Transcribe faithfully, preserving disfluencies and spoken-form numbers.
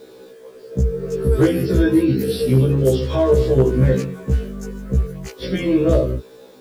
Raised in the needs, even the most powerful of men. Speeding up